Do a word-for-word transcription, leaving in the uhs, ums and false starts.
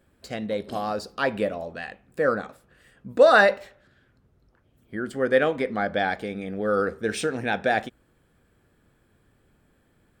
ten-day pause. I get all that. Fair enough. But here's where they don't get my backing and where they're certainly not backing